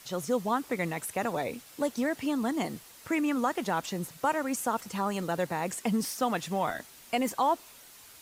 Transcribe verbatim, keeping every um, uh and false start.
you'll want for your next getaway, like European linen, premium luggage options, buttery soft Italian leather bags, and so much more. And is all